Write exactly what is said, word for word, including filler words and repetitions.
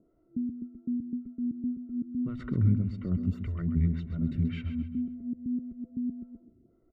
Let's go ahead and start the story-based meditation.